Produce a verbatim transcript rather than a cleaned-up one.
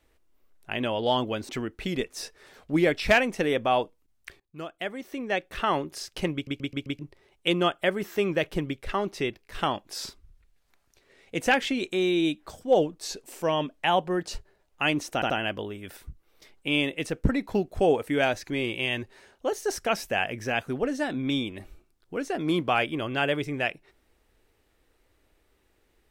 I know, a long one, to repeat it. We are chatting today about not everything that counts can be, be, be, be and not everything that can be counted counts. It's actually a quote from Albert Einstein, I believe. And it's a pretty cool quote if you ask me. And let's discuss that exactly. What does that mean? What does that mean by, you know, not everything that